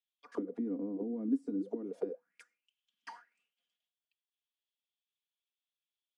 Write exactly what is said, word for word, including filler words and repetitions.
الأخيرة اه هو لسه الأسبوع اللي فات.